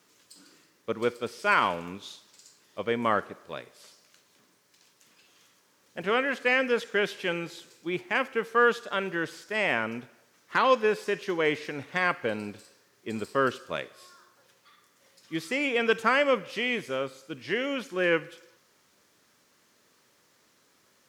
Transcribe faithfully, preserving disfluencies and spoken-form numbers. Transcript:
but with the sounds of a marketplace. And to understand this, Christians, we have to first understand how this situation happened in the first place. You see, in the time of Jesus, the Jews lived